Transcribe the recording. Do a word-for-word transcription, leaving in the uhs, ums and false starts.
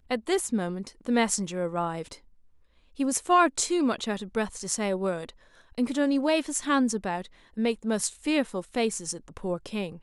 At this moment the messenger arrived. He was far too much out of breath to say a word, and could only wave his hands about and make the most fearful faces at the poor king.